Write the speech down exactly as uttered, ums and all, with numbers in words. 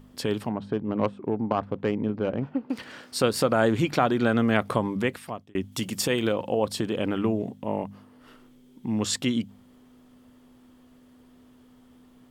tale for mig selv, men også åbenbart for Daniel der, ikke? så, så der er jo helt klart et eller andet med at komme væk fra det digitale over til det analoge, og måske